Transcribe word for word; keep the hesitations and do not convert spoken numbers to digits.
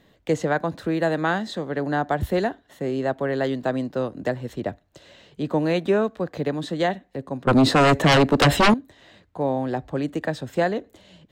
que se va a construir además sobre una parcela cedida por el Ayuntamiento de Algeciras. Y con ello pues queremos sellar el compromiso de esta Diputación con las políticas sociales